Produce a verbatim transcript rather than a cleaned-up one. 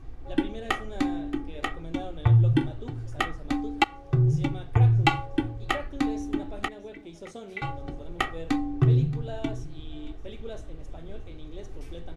La primera es una que recomendaron en el blog de Matuk, saludos a Matuk, que se llama Crackle. Y Crackle es una página web que hizo Sony, donde podemos ver películas y películas en español, en inglés completamente.